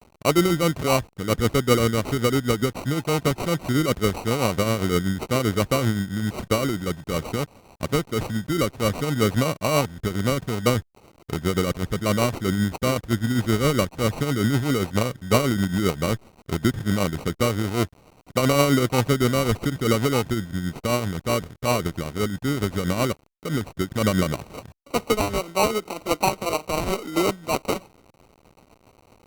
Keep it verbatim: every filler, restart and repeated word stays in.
En deux mille vingt-trois, la préfète de la M R C Vallée de la Gatineau compte accentuer la pression envers le ministère des Affaires municipales et de l'Habitation afin de faciliter la création de logements hors du périmètre urbain. Au dire de la préfète Lamarche, le ministère privilégiera la création de nouveaux logements dans les milieux urbains au détriment des secteurs ruraux. Cependant, le Conseil de maire estime que la volonté du ministère ne cadre pas avec la réalité régionale, comme l'explique Mme Lamarche. Parce que dans le dans le contre-passe à la parole, le